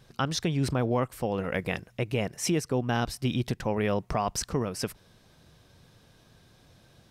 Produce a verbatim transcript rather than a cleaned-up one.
I'm just going to use my work folder again. Again, C S G O maps, D E tutorial, props, corrosive.